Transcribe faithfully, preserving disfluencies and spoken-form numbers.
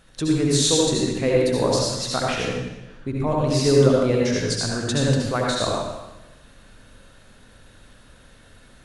Till we had sorted the cave to our satisfaction, we partly sealed up the entrance and returned to Flagstaff.